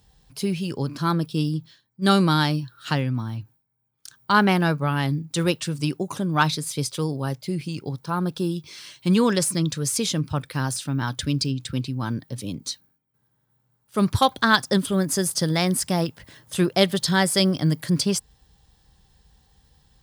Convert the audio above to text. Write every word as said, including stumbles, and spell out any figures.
Tuhi o Tāmaki, no mai, haere mai. I'm Anne O'Brien, Director of the Auckland Writers' Festival, Waituhi o Tāmaki, and you're listening to a session podcast from our twenty twenty-one event. From pop art influences to landscape, through advertising and the contest